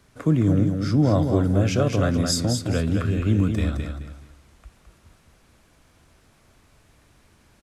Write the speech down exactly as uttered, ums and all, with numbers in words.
Napoléon joue un rôle majeur dans la naissance de la librairie moderne.